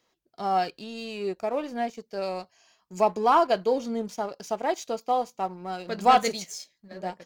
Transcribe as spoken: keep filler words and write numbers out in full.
А, и король, значит, э, во благо должен им сов соврать, что осталось там, э, двадцать Подбодрить, да, да. так